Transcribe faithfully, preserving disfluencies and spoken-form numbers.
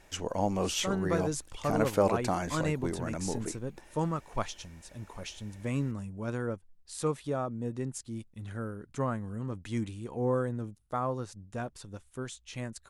were almost Stunned surreal. By this kind of, of felt light, at times like we were in a movie. Of it, Foma questions and questions vainly whether of Sofia Medinsky in her drawing room of beauty or in the foulest depths of the first chance